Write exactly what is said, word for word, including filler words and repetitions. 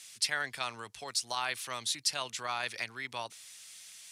Tarancon reports live from Sutel Drive and Rebald.